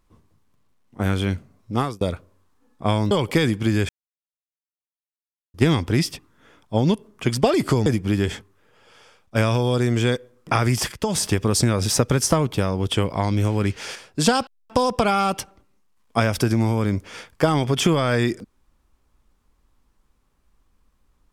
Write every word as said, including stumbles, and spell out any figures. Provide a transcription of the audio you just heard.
A ja že, nazdar. A on, no, kedy prídeš? Kde mám prísť? A on, no, čak s balíkom. Kedy prídeš? A ja hovorím, že, a vy kto ste, prosím vás, sa predstavte, alebo čo? A on mi hovorí, žab Poprad. A ja vtedy mu hovorím, kámo, počúvaj,